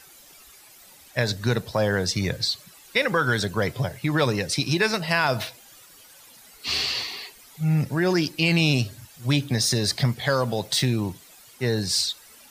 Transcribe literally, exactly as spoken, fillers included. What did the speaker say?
as good a player as he is. Dana Berger is a great player. He really is. He, he doesn't have really any weaknesses comparable to his